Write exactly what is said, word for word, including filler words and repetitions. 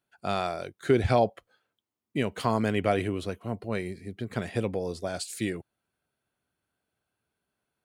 uh, could help, you know, calm anybody who was like, oh boy, he's been kind of hittable his last few.